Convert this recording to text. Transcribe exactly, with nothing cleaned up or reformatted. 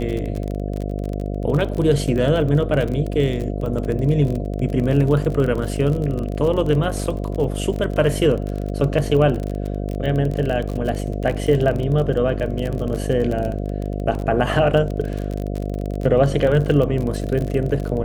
o una curiosidad, al menos para mí, que cuando aprendí mi, mi primer lenguaje de programación, todos los demás son como súper parecidos, son casi iguales. Obviamente la, como la sintaxis es la misma, pero va cambiando, no sé, la, las palabras, pero básicamente es lo mismo. Si tú entiendes como